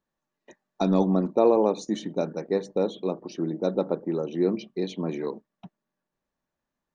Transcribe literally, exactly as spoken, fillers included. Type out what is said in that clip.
En augmentar l'elasticitat d'aquestes, la possibilitat de patir lesions és major.